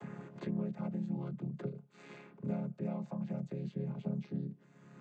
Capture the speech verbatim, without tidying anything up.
敬畏他的是我独特，那不要放下这些，好像去